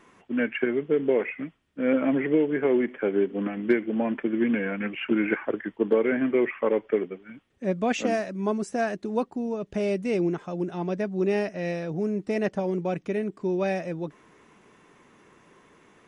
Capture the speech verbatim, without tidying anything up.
نچه باشن امش با وی هاوی تابع بونن بگمان تدبینه یعنی سوریج حرکت کداره هم روش خراب ترده باشه ما مست وکو پیاده اون اون آماده بونه هون تنه تاون بارکرین کو و